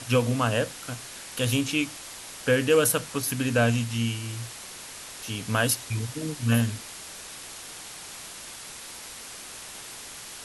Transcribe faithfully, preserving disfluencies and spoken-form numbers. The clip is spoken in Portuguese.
de alguma época que a gente perdeu essa possibilidade de, de mais que um, né?